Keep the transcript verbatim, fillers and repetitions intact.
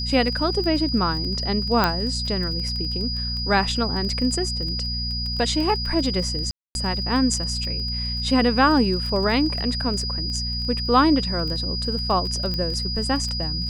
She had a cultivated mind and was, generally speaking, rational and consistent. But she had prejudices outside of ancestry. She had a value for rank and consequence, which blinded her a little to the faults of those who possessed them.